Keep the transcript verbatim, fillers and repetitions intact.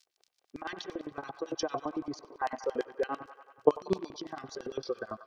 من که به این رفتار جوانی بیست و پنج ساله بودم با این یکی همصدا شدم.